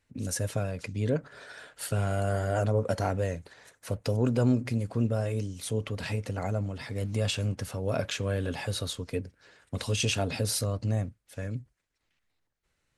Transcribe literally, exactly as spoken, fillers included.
مسافة كبيرة، فأنا ببقى تعبان. فالطابور ده ممكن يكون بقى ايه الصوت وتحية العلم والحاجات دي عشان تفوقك شوية للحصص وكده، ما تخشش على الحصة تنام، فاهم؟